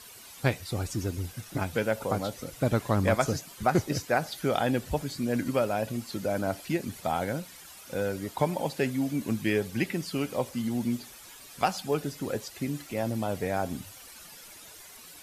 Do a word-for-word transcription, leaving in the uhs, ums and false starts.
Hey, so heißt die Sendung. Nein, Better Call Matze. Better Call Matze. Ja, was ist, was ist das für eine professionelle Überleitung zu deiner vierten Frage? Äh, wir kommen aus der Jugend und wir blicken zurück auf die Jugend. Was wolltest du als Kind gerne mal werden?